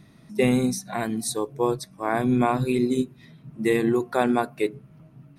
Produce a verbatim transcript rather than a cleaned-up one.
sustains and supports primarily the local market.